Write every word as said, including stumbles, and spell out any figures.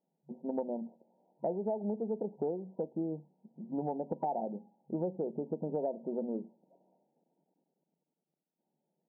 isso no momento. Mas eu jogo muitas outras coisas, só que no momento é parado. E você, o que você tem jogado com seus amigos?